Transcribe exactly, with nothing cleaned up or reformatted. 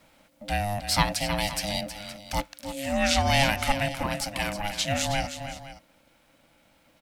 do seventeen and eighteen, but usually I come in points again, but it's usually